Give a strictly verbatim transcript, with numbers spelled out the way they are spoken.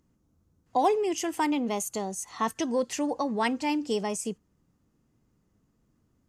All mutual fund investors have to go through a one-time K Y C.